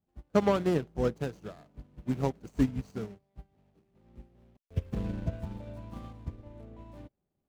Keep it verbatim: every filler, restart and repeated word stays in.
Come on in for a test drive. We hope to see you soon.